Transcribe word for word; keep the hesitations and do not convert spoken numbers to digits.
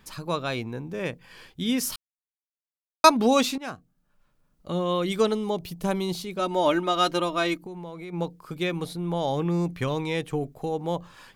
사과가 있는데 이 사과가 무엇이냐? 어 이거는 뭐 비타민 C가 뭐 얼마가 들어가 있고 뭐, 뭐 그게 무슨 뭐 어느 병에 좋고 뭐